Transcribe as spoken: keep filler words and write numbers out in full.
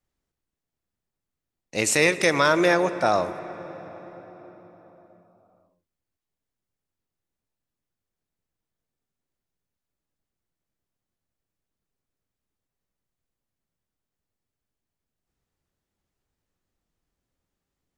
Ese es el que más me ha gustado.